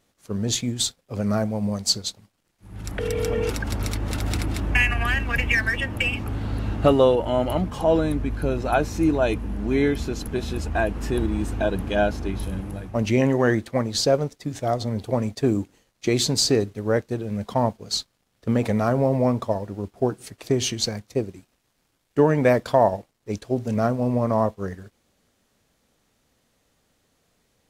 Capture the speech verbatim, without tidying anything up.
for misuse of a nine one one system. nine one one, what is your emergency? Hello, um, I'm calling because I see like weird, suspicious activities at a gas station. Like on January twenty-seventh, two thousand twenty-two, Jason Sid directed an accomplice to make a nine one one call to report fictitious activity. During that call, they told the nine one one operator